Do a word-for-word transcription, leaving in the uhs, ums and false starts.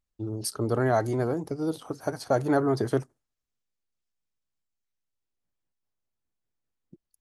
الاسكندراني العجينة ده انت تقدر تحط حاجات في العجينة قبل ما تقفله.